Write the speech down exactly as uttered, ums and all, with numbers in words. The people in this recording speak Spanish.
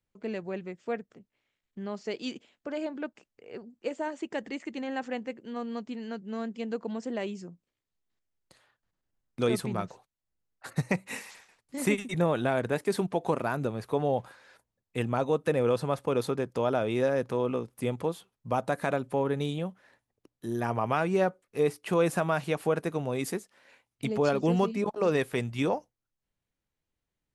que le vuelve fuerte. No sé. Y, por ejemplo, que- eh, esa cicatriz que tiene en la frente, no, no, tiene, no, no entiendo cómo se la hizo. Lo ¿Qué hizo un opinas? mago. Sí, no, la verdad es que es un poco random. Es como el mago tenebroso más poderoso de toda la vida, de todos los tiempos, va a atacar al pobre niño. La mamá había hecho esa magia fuerte, como dices, y El por algún hechizo, sí. motivo lo defendió